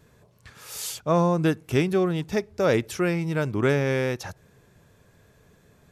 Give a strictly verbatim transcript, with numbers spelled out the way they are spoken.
어 근데 개인적으로는 이 Take the A Train이란 노래 자